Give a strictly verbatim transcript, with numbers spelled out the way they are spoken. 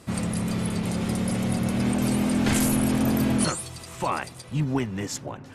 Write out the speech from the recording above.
Fine, you win this one.